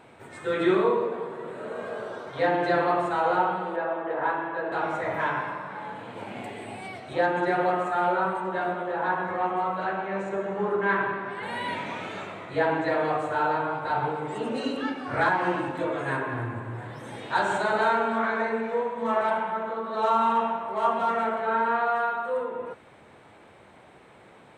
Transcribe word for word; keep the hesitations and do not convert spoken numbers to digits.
Setuju? Yang jawab salam mudah-mudahan tetap sehat. Yang jawab salam mudah-mudahan Ramadannya sempurna. Yang jawab salam tahun ini raih kemenangan. Assalamualaikum warahmatullahi wabarakatuh.